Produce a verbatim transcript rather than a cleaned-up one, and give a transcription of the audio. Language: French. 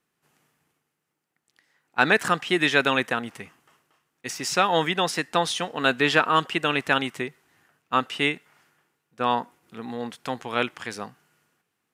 à mettre un pied déjà dans l'éternité. Et c'est ça, on vit dans cette tension, on a déjà un pied dans l'éternité, un pied dans le monde temporel présent.